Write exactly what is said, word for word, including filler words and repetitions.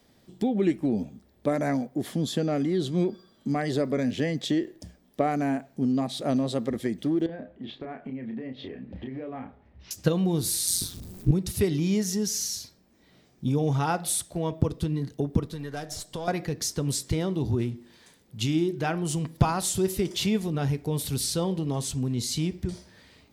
público para o funcionalismo mais abrangente para o nosso, a nossa prefeitura está em evidência. Diga lá. Estamos muito felizes e honrados com a oportunidade histórica que estamos tendo, Rui, de darmos um passo efetivo na reconstrução do nosso município,